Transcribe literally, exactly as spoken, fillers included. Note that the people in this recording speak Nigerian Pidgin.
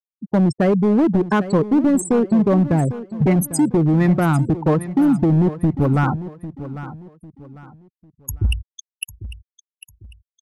For Mister Ibu, wey the actor even say he don die, dem still dey remember am because im dey make people laugh.